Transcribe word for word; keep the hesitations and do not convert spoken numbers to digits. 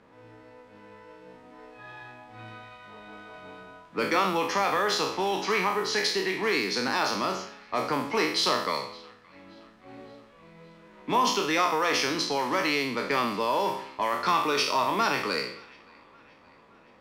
The gun will traverse a full three hundred sixty degrees in azimuth, a complete circle. Most of the operations for readying the gun, though, are accomplished automatically.